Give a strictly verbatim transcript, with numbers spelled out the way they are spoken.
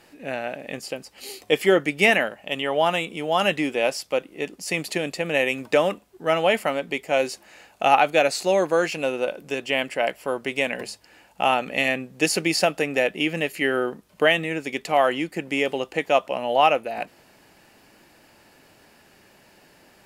uh, instance. If you're a beginner and you're wanting, you want to do this, but it seems too intimidating, don't run away from it, because uh, I've got a slower version of the, the jam track for beginners. Um, and this will be something that even if you're brand new to the guitar, you could be able to pick up on a lot of that.